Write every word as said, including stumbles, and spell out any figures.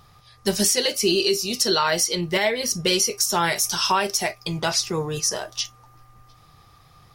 The facility is utilized in various basic science to high-tech industrial research.